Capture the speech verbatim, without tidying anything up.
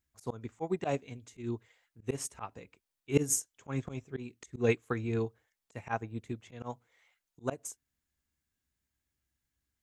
So, and before we dive into this topic, is twenty twenty-three too late for you to have a YouTube channel? Let's